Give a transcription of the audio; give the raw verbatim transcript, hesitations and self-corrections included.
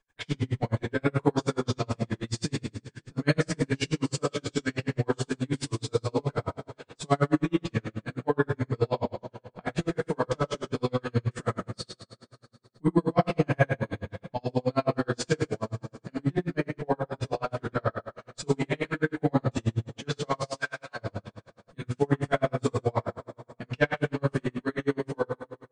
could be pointed, and of course there was nothing to be seen. The man's condition was such as to make him worse than useless as a lookout, so I relieved him and ordered him below. I took it for a touch of delirium tremens. We were walking a headwind, although not a very stiff one, and we didn't make port until after dark, so we anchored at Quarantine just off Staten Island in forty fathoms of the water, and Captain Murphy radioed for